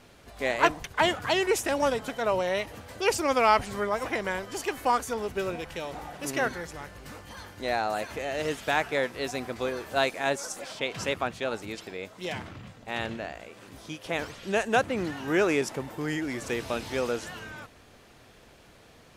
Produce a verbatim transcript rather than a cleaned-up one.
Yeah, I, I, I understand why they took it away. There's some other options where you're like, okay, man, just give Fox the ability to kill. His mm-hmm. character is lacking. Yeah, like, uh, his back air isn't completely, like, as safe on shield as it used to be. Yeah. And uh, he can't, n nothing really is completely safe on shield as